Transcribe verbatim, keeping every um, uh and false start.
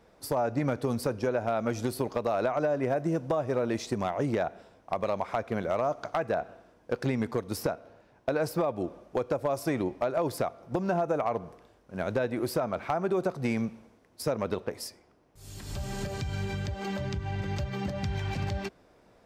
صادمة سجلها مجلس القضاء الأعلى لهذه الظاهرة الاجتماعية عبر محاكم العراق عدا إقليم كردستان. الأسباب والتفاصيل الأوسع ضمن هذا العرض، من إعداد أسامة الحامد وتقديم سرمد القيسي.